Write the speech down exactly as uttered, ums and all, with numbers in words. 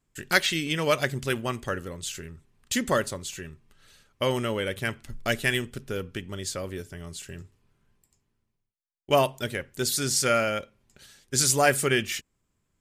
Actually, you know what? I can play one part of it on stream. Two parts on stream. Oh no, wait, I can't I can't even put the Big Money Salvia thing on stream. Well, okay. This is uh this is live footage